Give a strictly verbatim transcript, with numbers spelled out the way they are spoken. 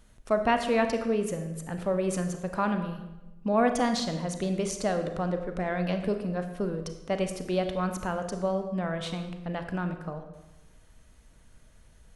For patriotic reasons and for reasons of economy, more attention has been bestowed upon the preparing and cooking of food that is to be at once palatable, nourishing, and economical.